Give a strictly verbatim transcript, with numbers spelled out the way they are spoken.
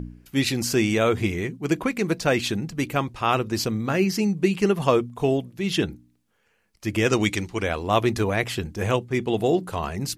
Vision C E O here with a quick invitation to become part of this amazing beacon of hope called Vision. Together we can put our love into action to help people of all kinds